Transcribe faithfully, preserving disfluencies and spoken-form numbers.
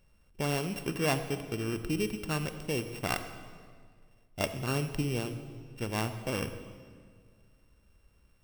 Plans were drafted for the repeated atomic phase shot at nine p m July third.